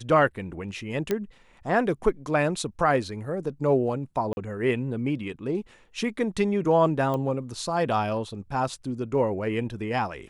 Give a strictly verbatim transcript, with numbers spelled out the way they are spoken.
darkened when she entered, and a quick glance apprising her that no one followed her in immediately, she continued on down one of the side aisles and passed through the doorway into the alley.